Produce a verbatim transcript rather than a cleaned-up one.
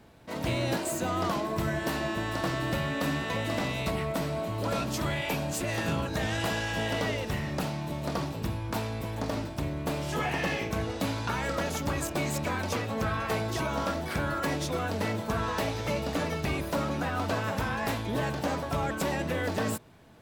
It's alright. We'll drink tonight. Drink! Irish whiskey, Scotch and rye, John Courage, London Pride. It could be formaldehyde. Let the bartender decide.